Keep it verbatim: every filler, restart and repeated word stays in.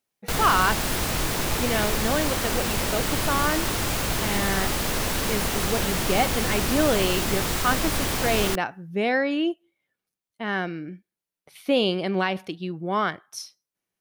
thoughts, you know, knowing what the what you focus on, and is is what you get, then ideally, you're consciously creating that very, um, thing in life that you want.